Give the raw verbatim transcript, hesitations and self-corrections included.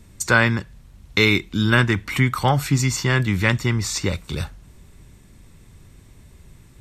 Einstein est l'un des plus grands physiciens du vingtième siècle.